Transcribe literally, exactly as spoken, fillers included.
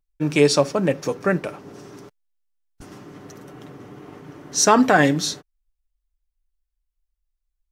in case of a network printer. Sometimes